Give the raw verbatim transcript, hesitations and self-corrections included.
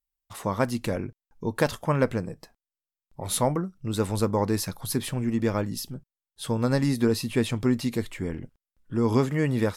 parfois radicale, aux quatre coins de la planète. Ensemble, nous avons abordé sa conception du libéralisme, son analyse de la situation politique actuelle, le revenu universel,